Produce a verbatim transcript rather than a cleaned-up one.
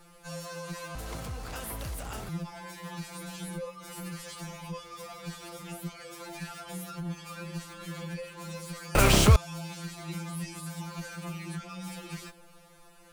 Хорошо.